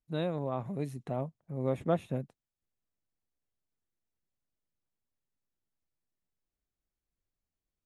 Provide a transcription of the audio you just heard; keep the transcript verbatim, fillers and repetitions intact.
né? O arroz e tal. Eu gosto bastante.